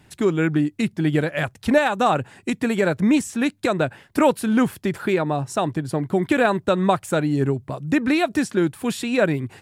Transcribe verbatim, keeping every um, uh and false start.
skulle det bli ytterligare ett knädar, ytterligare ett misslyckande trots luftigt schema samtidigt som konkurrenten maxar i Europa. Det blev till slut forcering